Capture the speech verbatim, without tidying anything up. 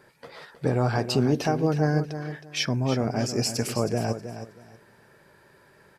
به راحتی میتوانند شما را از استفاده